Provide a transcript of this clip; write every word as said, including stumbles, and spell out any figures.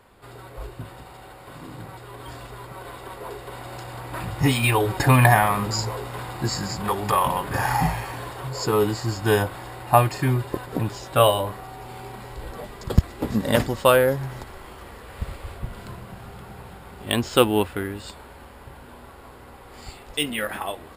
Hey, old coonhounds. This is Null Dog. So this is the how to install an amplifier and subwoofers in your house.